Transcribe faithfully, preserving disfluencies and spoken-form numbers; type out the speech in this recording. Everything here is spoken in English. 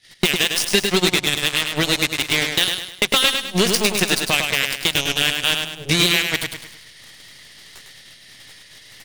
Yeah, that's, that's really good. Really good to hear. Now, if I'm listening to this podcast, you know, and I'm, I'm the average